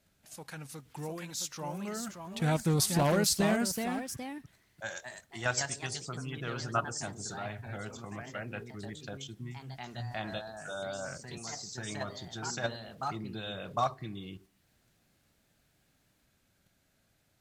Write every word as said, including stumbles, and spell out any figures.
for kind of a growing stronger, to have those flowers there? there? Uh, yes, yes, because yes, for me there was another sentence that I heard from a friend that really touched me, and, and, and that uh, it's saying what you just said, in the balcony.